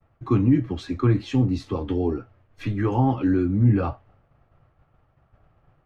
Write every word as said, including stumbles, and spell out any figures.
Connu pour ses collections d'histoires drôles, figurant le Mulat.